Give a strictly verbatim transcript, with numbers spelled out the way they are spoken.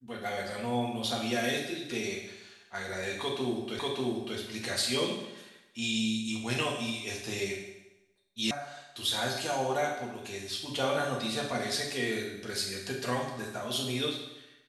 Pues la verdad no, no sabía esto y te agradezco tu, tu, tu, tu explicación. Y, y bueno, y este, y tú sabes que ahora, por lo que he escuchado en las noticias, parece que el presidente Trump de Estados Unidos